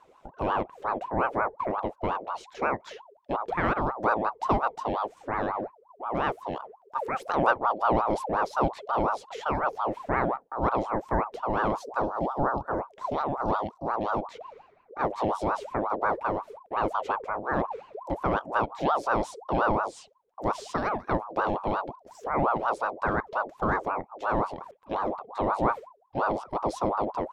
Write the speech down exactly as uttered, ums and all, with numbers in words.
Light from whoever put defend this church. Eternal volatility from Matthew. The first thing that we do in this message is sheriff and from was referred to as the lower or clearly lineage of Jesus for the book of Matthew chapter one. The fact that Jesus is the son of David through his adopted father Joseph, and Joseph was the descendant of